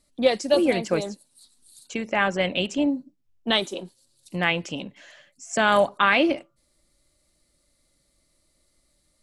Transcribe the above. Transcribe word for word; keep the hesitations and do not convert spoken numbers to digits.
Yeah, twenty nineteen. twenty eighteen? nineteen. nineteen. So I